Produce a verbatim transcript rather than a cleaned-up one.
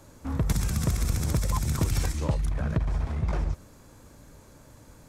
Stop Galaxy.